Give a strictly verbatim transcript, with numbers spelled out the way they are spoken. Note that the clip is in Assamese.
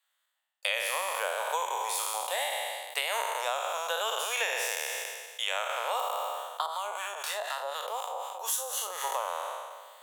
Era বিষ্ণুকে তেওঁ ইয়াৰ খুন্দালত জুইলে। ইয়াৰ ফলত আমাৰ বিৰুদ্ধে আদালতত গোচৰ চলিব পাৰে।